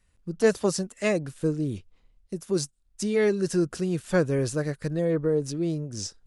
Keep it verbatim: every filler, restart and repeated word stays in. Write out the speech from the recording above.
But that wasn't egg, Philly. It was dear little clean feathers like a canary bird's wings.